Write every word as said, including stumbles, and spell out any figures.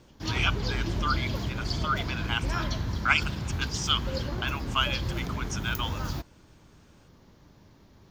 They have, they have thirty in a thirty minute halftime, right? So I don't find it to be coincidental that